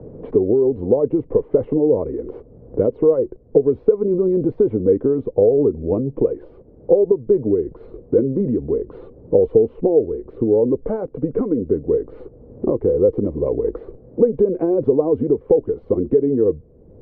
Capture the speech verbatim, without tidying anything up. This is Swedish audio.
to the world's largest professional audience. That's right, over seventy million decision makers all in one place. All the big wigs, then medium wigs, also small wigs who are on the path to becoming big wigs. Okay, that's enough about wigs. LinkedIn Ads allows you to focus on getting your